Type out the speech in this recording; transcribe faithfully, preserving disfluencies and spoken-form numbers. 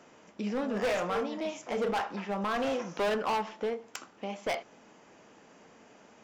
You don't want to get your money meh? As in, but if your money burn off, then very sad.